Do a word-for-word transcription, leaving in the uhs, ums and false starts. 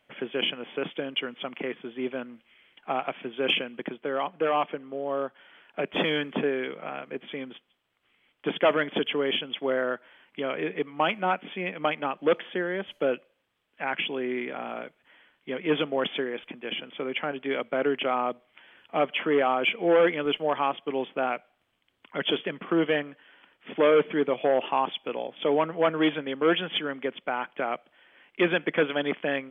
a physician assistant, or in some cases even uh, a physician, because they're they're often more attuned to, um, it seems, discovering situations where, you know, it, it might not seem, it might not look serious, but actually, uh, you know, is a more serious condition. So they're trying to do a better job of triage. Or, you know, there's more hospitals that are just improving flow through the whole hospital. So one one reason the emergency room gets backed up isn't because of anything